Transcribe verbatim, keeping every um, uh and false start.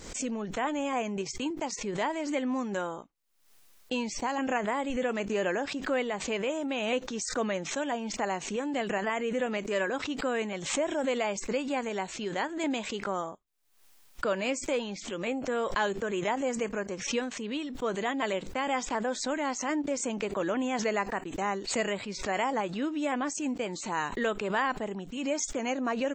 simultánea en distintas ciudades del mundo. Instalan radar hidrometeorológico en la C D M X. Comenzó la instalación del radar hidrometeorológico en el Cerro de la Estrella de la Ciudad de México. Con este instrumento, autoridades de protección civil podrán alertar hasta dos horas antes en qué colonias de la capital se registrará la lluvia más intensa. Lo que va a permitir es tener mayor